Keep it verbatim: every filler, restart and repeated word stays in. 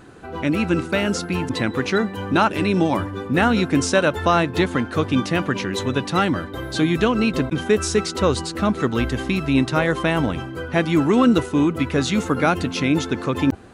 And even fan speed temperature? Not anymore. Now you can set up five different cooking temperatures with a timer, so you don't need to fit six toasts comfortably to feed the entire family. Have you ruined the food because you forgot to change the cooking